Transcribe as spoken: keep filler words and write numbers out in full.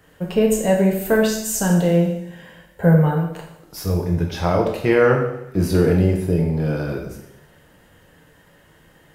For kids every first Sunday per month. So in the childcare, is there anything uh,